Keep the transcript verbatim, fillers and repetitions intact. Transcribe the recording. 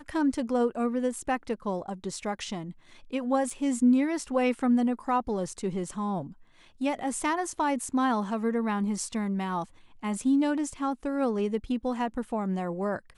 come to gloat over the spectacle of destruction. It was his nearest way from the necropolis to his home. Yet a satisfied smile hovered around his stern mouth as he noticed how thoroughly the people had performed their work.